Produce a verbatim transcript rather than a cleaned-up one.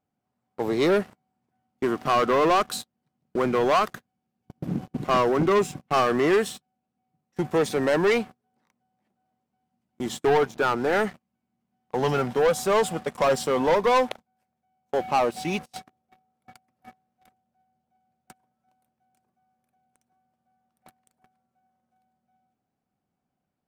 Over here, you have your power door locks, window lock, power windows, power mirrors, two-person memory, your storage down there, aluminum door sills with the Chrysler logo, full power seats,